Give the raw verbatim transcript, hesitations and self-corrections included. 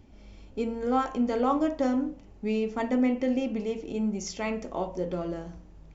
In, lo- in the longer term we fundamentally believe in the strength of the dollar